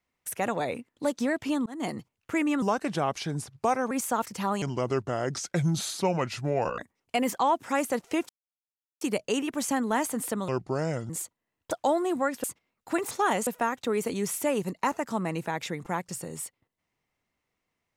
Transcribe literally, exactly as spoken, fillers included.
getaway, like European linen, premium luggage options, buttery soft Italian leather bags, and so much more. And is all priced at fifty to eighty percent less than similar brands. It only works with Quince Plus, the factories that use safe and ethical manufacturing practices.